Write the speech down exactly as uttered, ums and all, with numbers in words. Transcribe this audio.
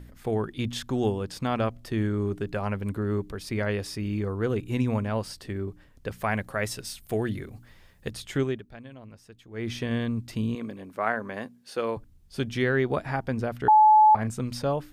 for each school. It's not up to the Donovan Group or C I S E or really anyone else to define a crisis for you. It's truly dependent on the situation, team, and environment. So, so Jerry, what happens after finds themselves